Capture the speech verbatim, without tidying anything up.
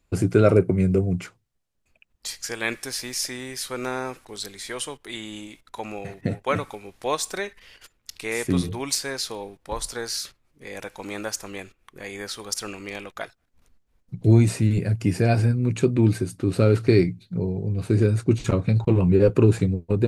Así te la recomiendo mucho. Sí, excelente, sí, sí, suena pues delicioso y como, bueno, como postre, ¿qué pues Sí. dulces o postres eh, recomiendas también de ahí de su gastronomía local? Uy, sí, aquí se hacen muchos dulces. Tú sabes que, o no sé si has escuchado que en Colombia ya producimos